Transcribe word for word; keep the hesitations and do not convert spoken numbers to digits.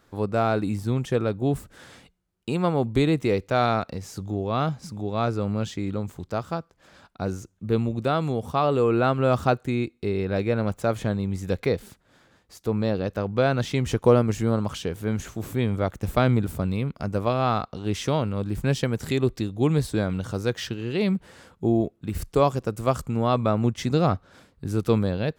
עבודה על איזון של הגוף. אם המוביליטי הייתה סגורה, סגורה זה אומר שהיא לא מפותחת, אז במוקדם מאוחר לעולם לא יכלתי אה, להגיע למצב שאני מזדקף. זאת אומרת, הרבה אנשים שכל הם יושבים על מחשב והם שפופים והכתפיים מלפנים, הדבר הראשון, עוד לפני שהם התחילו תרגול מסוים לחזק שרירים, הוא לפתוח את הטווח תנועה בעמוד שדרה. זאת אומרת,